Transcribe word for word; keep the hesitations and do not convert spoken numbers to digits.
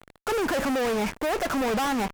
ก็มึงเคยขโมยไงกูก็จะขโมยบ้างไง